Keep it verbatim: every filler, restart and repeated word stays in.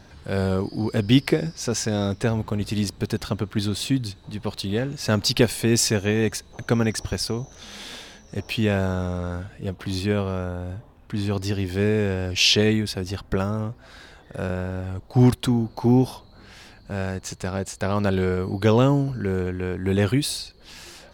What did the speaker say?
Euh, ou a bica, ça c'est un terme qu'on utilise peut-être un peu plus au sud du Portugal. C'est un petit café serré, ex- comme un expresso. Et puis il euh, y a plusieurs, euh, plusieurs dérivés. Euh, cheio, ça veut dire plein. Euh, curto, court, euh, et cetera, et cetera. On a le, o galão, le, le, le lait russe.